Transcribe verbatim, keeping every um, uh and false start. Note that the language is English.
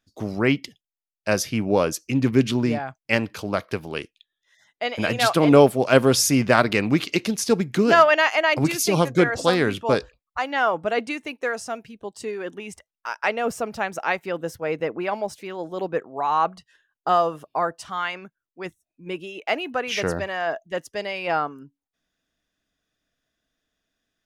great as he was individually yeah. and collectively. And, and I just know, don't know if we'll ever see that again. We it can still be good. No, and I and I and do we can still think have good players, people, but I know, but I do think there are some people too. At least I, I know sometimes I feel this way, that we almost feel a little bit robbed of our time with Miggy. Anybody sure. that's been a that's been a um